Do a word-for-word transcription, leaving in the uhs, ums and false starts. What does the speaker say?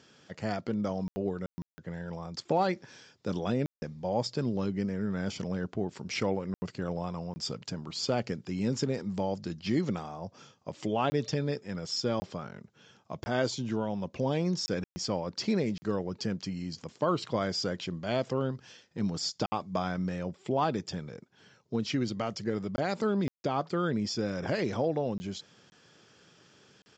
happened on board an American Airlines flight that landed at Boston Logan International Airport from Charlotte, North Carolina on September second. The incident involved a juvenile, a flight attendant, and a cell phone. A passenger on the plane said he saw a teenage girl attempt to use the first-class section bathroom and was stopped by a male flight attendant. When she was about to go to the bathroom, he stopped her and he said, "Hey, hold on, just..."